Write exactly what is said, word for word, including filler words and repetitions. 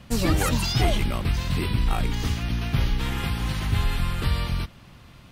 Someone's skating on thin ice.